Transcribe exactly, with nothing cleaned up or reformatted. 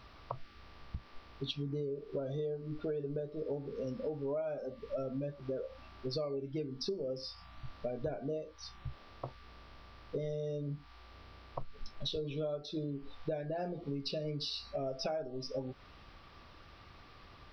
which we did right here. We create a method over and override a, a method that was already given to us by .NET. And it shows you how to dynamically change uh, titles of